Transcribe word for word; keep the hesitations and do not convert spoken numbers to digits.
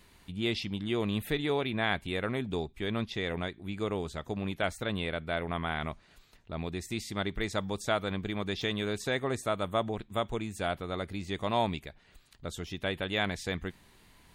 I dieci milioni inferiori nati erano il doppio e non c'era una vigorosa comunità straniera a dare una mano. La modestissima ripresa abbozzata nel primo decennio del secolo è stata vapor- vaporizzata dalla crisi economica. La società italiana è sempre